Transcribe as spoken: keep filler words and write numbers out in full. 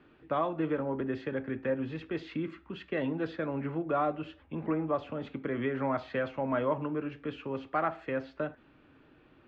Tal deverão obedecer a critérios específicos que ainda serão divulgados, incluindo ações que prevejam acesso ao maior número de pessoas para a festa